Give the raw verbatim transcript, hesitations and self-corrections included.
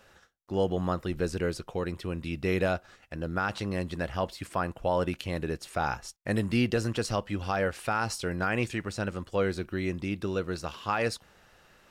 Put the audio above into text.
global monthly visitors according to Indeed data, and a matching engine that helps you find quality candidates fast. And Indeed doesn't just help you hire faster. ninety-three percent of employers agree Indeed delivers the highest